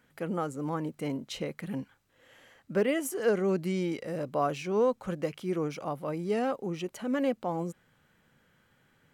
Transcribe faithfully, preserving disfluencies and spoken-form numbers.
کرنا زمانی تین چه کرن. برز رودی باجو کردکی روژ آواییه و جه تمن پانز